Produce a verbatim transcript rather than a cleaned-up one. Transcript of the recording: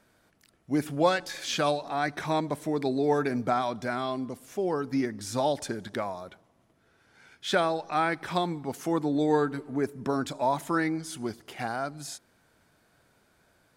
With what shall I come before the Lord and bow down before the exalted God? Shall I come before the Lord with burnt offerings, with calves?